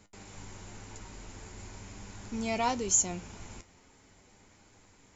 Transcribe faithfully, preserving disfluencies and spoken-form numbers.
не радуйся